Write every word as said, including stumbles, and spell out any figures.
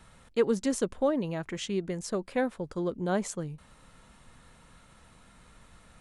It was disappointing after she had been so careful to look nicely.